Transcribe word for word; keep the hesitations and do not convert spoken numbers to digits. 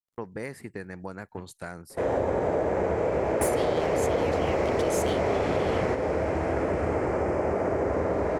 los ves y tenés buena constancia. Sí, así, fíjate que sí.